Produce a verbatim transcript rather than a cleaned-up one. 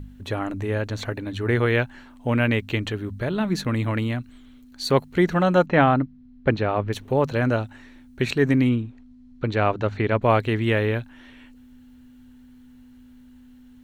ਜਾਣਦੇ ਆ ਜਾਂ ਸਾਡੇ ਨਾਲ ਜੁੜੇ ਹੋਏ ਆ, ਉਹਨਾਂ ਨੇ ਇੱਕ ਇੰਟਰਵਿਊ ਪਹਿਲਾਂ ਵੀ ਸੁਣੀ ਹੋਣੀ ਆ। ਸੁਖਪ੍ਰੀਤ ਹੋਣਾ ਦਾ ਧਿਆਨ ਪੰਜਾਬ ਵਿੱਚ ਬਹੁਤ ਰਹਿੰਦਾ। ਪਿਛਲੇ ਦਿਨੀਂ ਪੰਜਾਬ ਦਾ ਫੇਰਾ ਪਾ ਕੇ ਵੀ ਆਏ ਆ।